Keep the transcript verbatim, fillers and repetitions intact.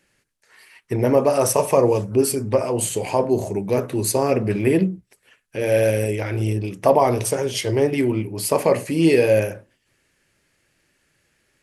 انما بقى سفر واتبسط بقى والصحاب وخروجات وسهر بالليل، آه يعني طبعا الساحل الشمالي وال- والسفر فيه آه